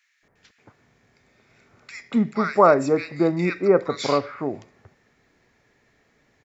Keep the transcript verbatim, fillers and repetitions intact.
Ты тупая, я тебя не это прошу.